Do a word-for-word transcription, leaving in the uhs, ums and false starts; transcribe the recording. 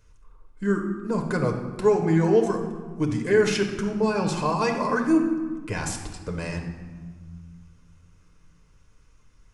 "You're not gonna throw me over with the airship two miles high, are you?" gasped the man.